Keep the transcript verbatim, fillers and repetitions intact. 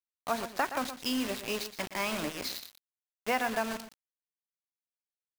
As de takomst ivich is en einlik is, wêrom dan